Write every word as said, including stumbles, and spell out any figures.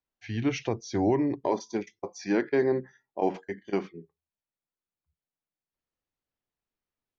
viele Stationen aus den Spaziergängen aufgegriffen.